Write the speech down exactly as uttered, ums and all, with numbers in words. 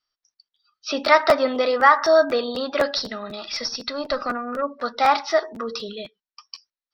Si tratta di un derivato dell'idrochinone, sostituito con un gruppo terzo butile.